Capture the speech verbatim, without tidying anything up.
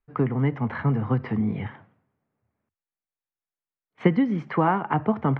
que l'on est en train de retenir. Ces deux histoires apportent un